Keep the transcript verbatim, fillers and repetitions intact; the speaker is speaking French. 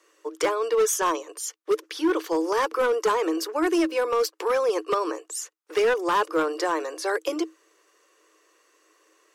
down to a science, with beautiful lab-grown diamonds worthy of your most brilliant moments. Their lab-grown diamonds are independent.